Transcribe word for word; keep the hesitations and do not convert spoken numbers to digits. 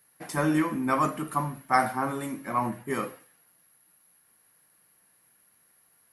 I tell you never to come panhandling around here.